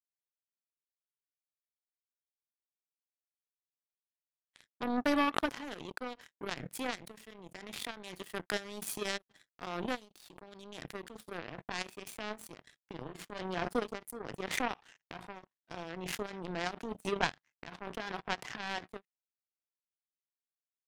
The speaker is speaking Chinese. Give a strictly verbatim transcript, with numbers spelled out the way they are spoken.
嗯，背包客它有一个软件，就是你在那上面就是跟一些呃愿意提供你免费住宿的人发一些消息，比如说你要做一些自我介绍，然后呃你说你们要住几晚，然后这样的话他就